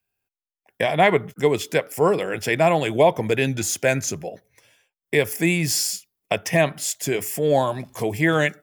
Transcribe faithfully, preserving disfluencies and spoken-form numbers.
Yeah, and I would go a step further and say not only welcome, but indispensable. If these attempts to form coherent